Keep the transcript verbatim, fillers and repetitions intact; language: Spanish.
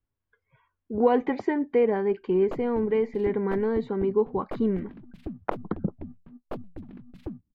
Walter se entera de que ese hombre es el hermano de su amigo Joaquim.